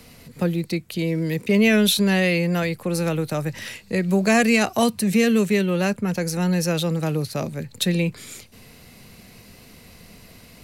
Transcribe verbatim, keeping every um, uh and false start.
polityki pieniężnej, no i kurs walutowy. Bułgaria od wielu, wielu lat ma tak zwany zarząd walutowy, czyli